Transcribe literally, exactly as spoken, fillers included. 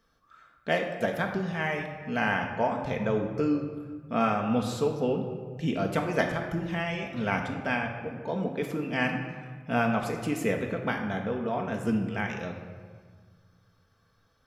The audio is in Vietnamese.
Cái giải pháp thứ hai là có thể đầu tư uh, một số vốn. Thì ở trong cái giải pháp thứ hai ấy, là chúng ta cũng có một cái phương án uh, Ngọc sẽ chia sẻ với các bạn là đâu đó là dừng lại ở